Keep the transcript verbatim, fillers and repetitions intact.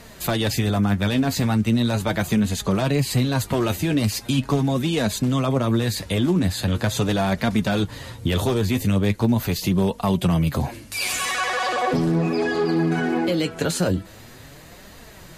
Fallas y de la Magdalena se mantienen las vacaciones escolares en las poblaciones y como días no laborables el lunes en el caso de la capital y el jueves diecinueve como festivo autonómico. Electrosol.